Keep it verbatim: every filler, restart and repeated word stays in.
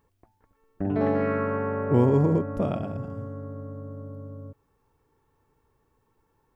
Opa!